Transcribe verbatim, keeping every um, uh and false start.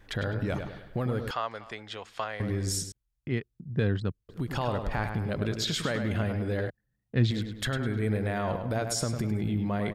Yeah. yeah. One of the common things you'll find is it. There's a we call it a packing nut, but it's just right behind there. As you turn it in and out, that's something that you might